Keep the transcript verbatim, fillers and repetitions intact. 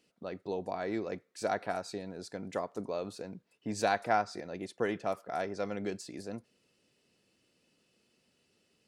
like blow by you. Like Zach Kassian is going to drop the gloves, and he's Zach Kassian. Like he's a pretty tough guy. He's having a good season.